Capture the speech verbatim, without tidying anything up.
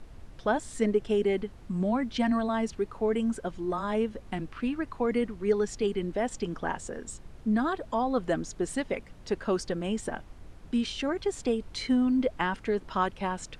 plus syndicated, more generalized recordings of live and pre-recorded real estate investing classes, not all of them specific to Costa Mesa. Be sure to stay tuned after the podcast